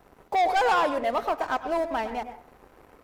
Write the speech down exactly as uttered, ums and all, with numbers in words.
กูก็รออยู่เนี่ยว่าเขาจะอัพรูปไหมเนี่ย